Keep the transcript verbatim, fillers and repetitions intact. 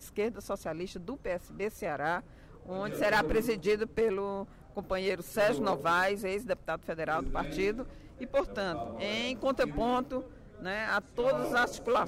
Esquerda Socialista do P S B Ceará, onde será presidido pelo companheiro Sérgio Novaes, ex-deputado federal do partido, e, portanto, em contraponto, né, a todas as articulações